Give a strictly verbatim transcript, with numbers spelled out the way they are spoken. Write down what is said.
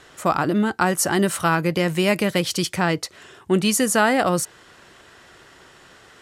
vor allem als eine Frage der Wehrgerechtigkeit, und diese sei aus